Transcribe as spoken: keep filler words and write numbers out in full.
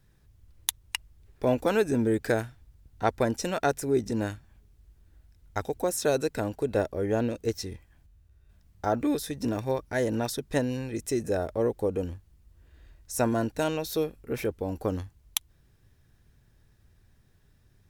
Pɔnkɔ no dzi mbirka. Apɔnkye no atsew egyina. Akokɔsrade kanko da ɔwia no ekyir. Adoow nso gyina hɔ ayɛ n'aso pɛn retsie dza ɔrokɔ do no. Samantam no nso rehwɛ pɔnkɔ no.